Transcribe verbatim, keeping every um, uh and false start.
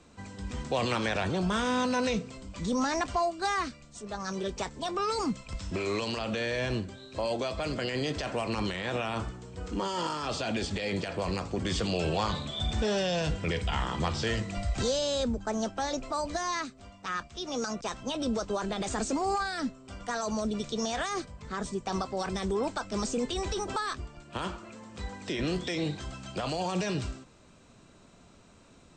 Warna merahnya mana nih? Gimana Pak Oga? Sudah ngambil catnya belum? Belum lah Den. Pak Oga kan pengennya cat warna merah. Masa disediain cat warna putih semua? Eh, pelit amat sih. Ye, bukannya pelit Pak Oga. Tapi memang catnya dibuat warna dasar semua. Kalau mau dibikin merah, harus ditambah pewarna dulu pakai mesin tinting, Pak. Hah? Tinting? Gak mau, Den.